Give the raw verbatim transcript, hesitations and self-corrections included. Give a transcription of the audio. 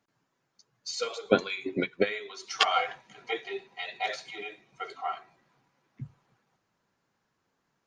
Subsequently, McVeigh was tried, convicted, and executed for the crime.